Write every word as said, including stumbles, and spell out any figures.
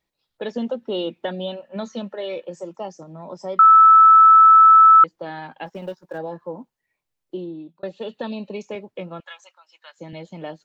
pero siento que también no siempre es el caso, ¿no? O sea, está haciendo su trabajo y pues es también triste encontrarse con situaciones en las